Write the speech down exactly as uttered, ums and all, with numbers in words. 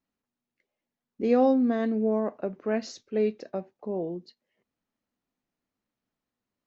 The old man wore a breastplate of gold.